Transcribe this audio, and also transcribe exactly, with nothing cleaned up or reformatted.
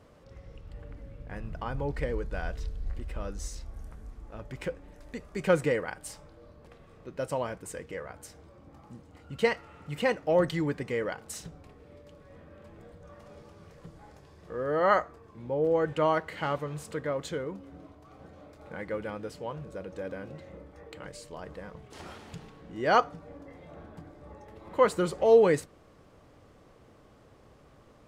And I'm okay with that because, uh, because, be, because gay rats. That's all I have to say. Gay rats. You can't, you can't argue with the gay rats. More dark caverns to go to. Can I go down this one? Is that a dead end? Can I slide down? Yep. Of course, there's always